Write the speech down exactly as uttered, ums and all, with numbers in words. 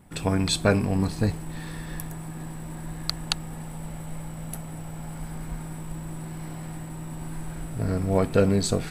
time spent on the thing. And what I've done is I've